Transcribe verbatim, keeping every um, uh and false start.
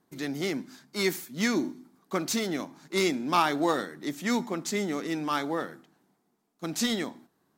in him if you continue in my word. If you continue in my word. Continue.